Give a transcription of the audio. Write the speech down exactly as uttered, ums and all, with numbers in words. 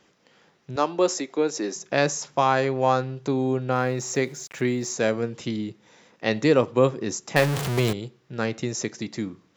number sequence is S five one two nine six three seven T and date of birth is tenth May nineteen sixty two